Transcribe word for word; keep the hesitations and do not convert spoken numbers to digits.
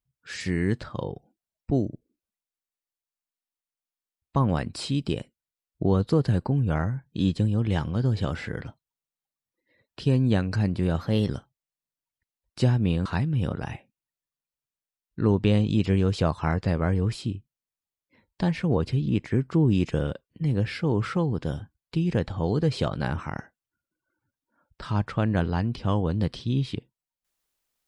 石头布。傍晚七点，我坐在公园已经有两个多小时了。天眼看就要黑了，佳明还没有来。路边一直有小孩在玩游戏，但是我却一直注意着那个瘦瘦的低着头的小男孩。他穿着蓝条纹的 T 恤，